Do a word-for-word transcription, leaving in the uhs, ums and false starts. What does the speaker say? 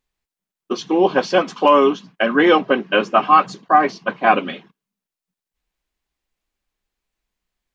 The school has since closed and reopened as the Hans Price Academy.